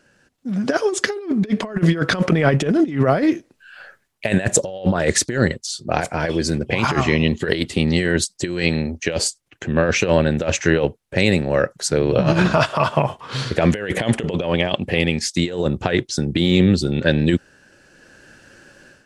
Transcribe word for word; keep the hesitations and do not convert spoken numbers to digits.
That was kind of a big part of your company identity, right? And that's all my experience. I, I was in the Painters wow. Union for eighteen years doing just commercial and industrial painting work. So uh, wow. like I'm very comfortable going out and painting steel and pipes and beams and, and new